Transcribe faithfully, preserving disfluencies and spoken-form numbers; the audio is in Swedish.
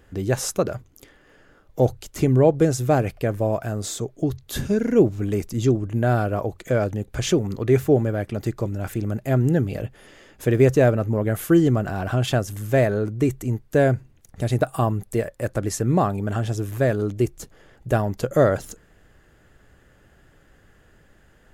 det gästade. Och Tim Robbins verkar vara en så otroligt jordnära och ödmjuk person. Och det får mig verkligen att tycka om den här filmen ännu mer. För det vet jag även att Morgan Freeman är. Han känns väldigt, inte kanske inte anti-etablissemang, men han känns väldigt down to earth.